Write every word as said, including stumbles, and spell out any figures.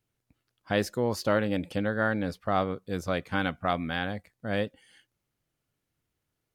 high school starting in kindergarten is prob is like kind of problematic, right?